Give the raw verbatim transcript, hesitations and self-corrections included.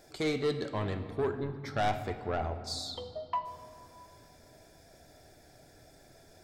Located on important traffic routes.